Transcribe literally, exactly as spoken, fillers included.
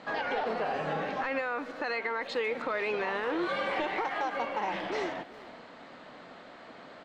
I know, I'm pathetic. I'm actually recording them.